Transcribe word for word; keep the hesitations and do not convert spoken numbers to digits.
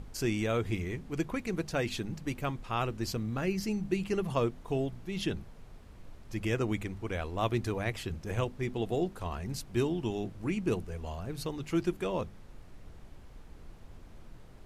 C E O here with a quick invitation to become part of this amazing beacon of hope called Vision. Together we can put our love into action to help people of all kinds build or rebuild their lives on the truth of God.